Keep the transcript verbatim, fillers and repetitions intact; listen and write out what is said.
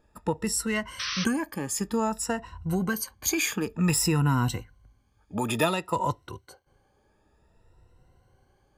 Popisuje, do jaké situace vůbec přišli misionáři. Buď daleko odtud.